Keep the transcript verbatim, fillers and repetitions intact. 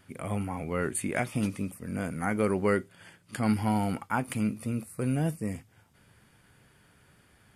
Oh, my word. See, I can't think for nothing. I go to work, come home, I can't think for nothing.